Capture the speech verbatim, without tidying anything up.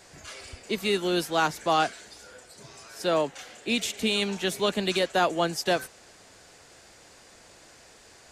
if you lose last spot. So each team just looking to get that one step